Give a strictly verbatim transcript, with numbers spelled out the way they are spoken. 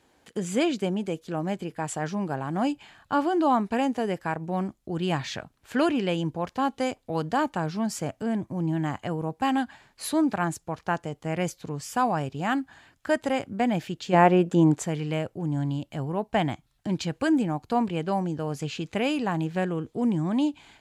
zeci de mii de kilometri ca să ajungă la noi, având o amprentă de carbon uriașă. Florile importate, odată ajunse în Uniunea Europeană, sunt transportate terestru sau aerian către beneficiarii din țările Uniunii Europene. Începând din octombrie două mii douăzeci și trei, la nivelul Uniunii,